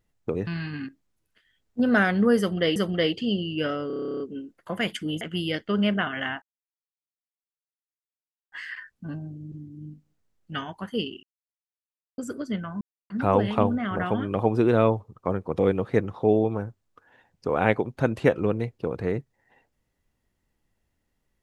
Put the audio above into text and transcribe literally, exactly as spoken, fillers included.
kiểu ấy. Ừm. Nhưng mà nuôi giống đấy giống đấy thì ờ, có phải chú ý, tại vì ờ, tôi nghe bảo là ừm, nó có thể cứ giữ rồi nó cắn người Không hay như thế không, nào nó đó. không nó không giữ đâu, con của tôi nó khiền khô mà, kiểu ai cũng thân thiện luôn đấy kiểu thế.